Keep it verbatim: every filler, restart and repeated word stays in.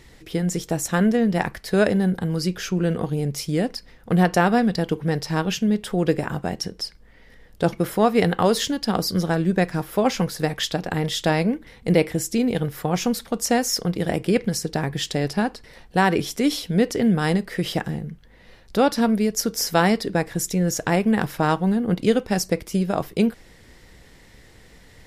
sich das Handeln der AkteurInnen an Musikschulen orientiert und hat dabei mit der dokumentarischen Methode gearbeitet. Doch bevor wir in Ausschnitte aus unserer Lübecker Forschungswerkstatt einsteigen, in der Christine ihren Forschungsprozess und ihre Ergebnisse dargestellt hat, lade ich dich mit in meine Küche ein. Dort haben wir zu zweit über Christines eigene Erfahrungen und ihre Perspektive auf Inklusion